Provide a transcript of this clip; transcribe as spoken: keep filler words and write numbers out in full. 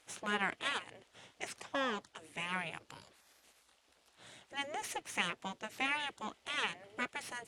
this letter n, is called a variable. And in this example, the variable n represents